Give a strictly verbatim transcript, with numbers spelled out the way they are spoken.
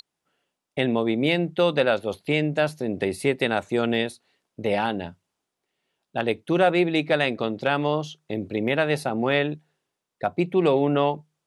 El movimiento de las doscientas treinta y siete naciones de Ana. La lectura bíblica la encontramos en Primera de Samuel, capítulo uno,